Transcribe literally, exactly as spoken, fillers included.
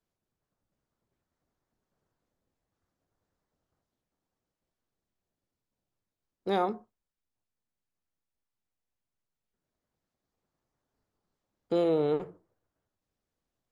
Ja. Mhm.